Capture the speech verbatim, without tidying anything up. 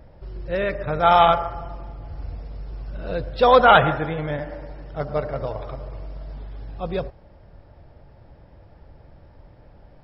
एक हजार चौदह हिजरी में अकबर का दौर खत्म। अब यह